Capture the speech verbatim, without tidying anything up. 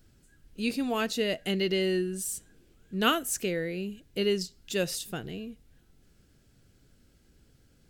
You can watch it and it is not scary. It is just funny.